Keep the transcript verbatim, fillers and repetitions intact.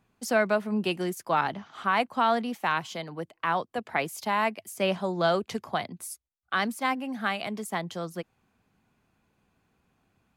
Sorbo from Giggly Squad. High quality fashion without the price tag. Say hello to Quince. I'm snagging high-end essentials like